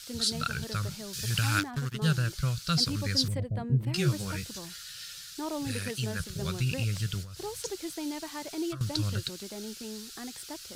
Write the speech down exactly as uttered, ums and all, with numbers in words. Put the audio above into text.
och sådär, utan hur det här började pratas om det som H G har varit eh, inne på, det är ju då att antalet